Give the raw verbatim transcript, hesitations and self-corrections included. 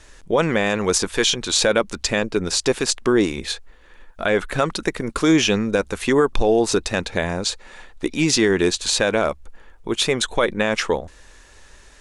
One man was sufficient to set up the tent in the stiffest breeze. I have come to the conclusion that the fewer poles a tent has, the easier it is to set up, which seems quite natural.